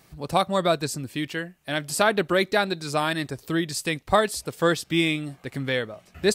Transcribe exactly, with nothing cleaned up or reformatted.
We'll talk more about this in the future, and I've decided to break down the design into three distinct parts, the first being the conveyor belt. This